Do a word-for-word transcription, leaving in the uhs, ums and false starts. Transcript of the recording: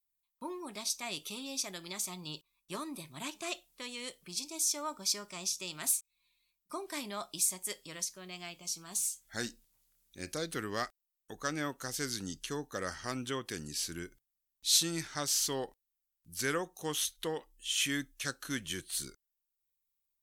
本を出したい経営者の皆さんに読んでもらいたいというビジネス書をご紹介しています。今回の一冊よろしくお願いいたします。はい。タイトルは、お金を貸せずに今日から繁盛店にする新発想ゼロコスト集客術。